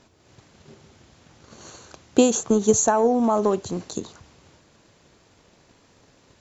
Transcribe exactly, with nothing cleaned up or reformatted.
песня есаул молоденький